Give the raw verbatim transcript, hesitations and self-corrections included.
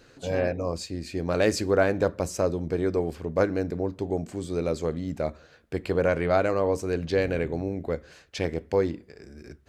Eh Cioè, no, sì, sì, ma lei sicuramente ha passato un periodo probabilmente molto confuso della sua vita, perché per arrivare a una cosa del genere, comunque, cioè che poi, eh,